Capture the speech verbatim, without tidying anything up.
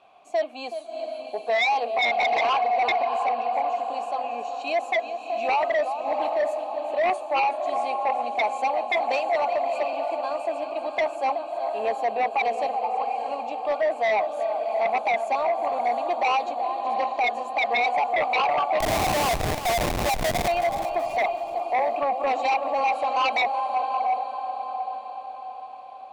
Serviço. O P L foi avaliado pela Comissão de Constituição e Justiça, de Obras Públicas, Transportes e Comunicação e também pela Comissão de Finanças e Tributação e recebeu o parecer favorável de todas elas. Na votação, por unanimidade, os deputados estaduais aprovaram a petição para a terceira discussão. Outro projeto relacionado a